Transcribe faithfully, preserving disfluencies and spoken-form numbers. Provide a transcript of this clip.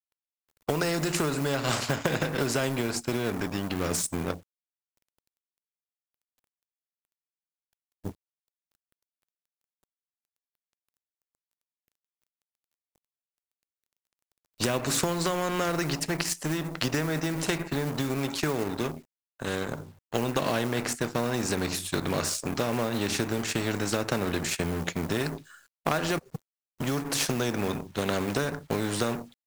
Onu evde çözmeye özen gösteriyorum dediğin gibi aslında. Ya bu son zamanlarda gitmek istediğim, gidemediğim tek film Dune iki oldu. Ee, onu da IMAX'te falan izlemek istiyordum aslında ama yaşadığım şehirde zaten öyle bir şey mümkün değil. Ayrıca yurt dışındaydım o dönemde. O yüzden